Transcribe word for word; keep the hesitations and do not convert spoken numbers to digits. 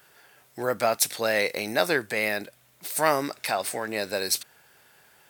We're about to play another band from California that is